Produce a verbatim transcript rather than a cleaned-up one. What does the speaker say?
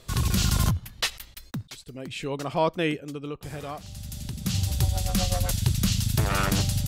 Just to make sure. I'm going to hard knee under the look ahead up.